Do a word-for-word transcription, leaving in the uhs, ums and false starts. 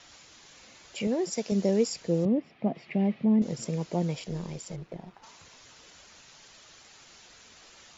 Jurong Secondary School, Sports Drive one and Singapore National Eye Centre.